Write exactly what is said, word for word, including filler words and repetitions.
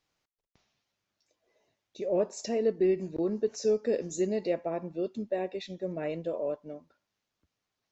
Die Ortsteile bilden Wohnbezirke im Sinne der baden-württembergischen Gemeindeordnung.